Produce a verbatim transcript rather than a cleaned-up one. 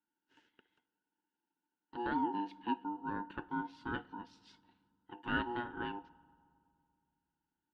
Around these paper were a couple of cyclists, a bridle at rent.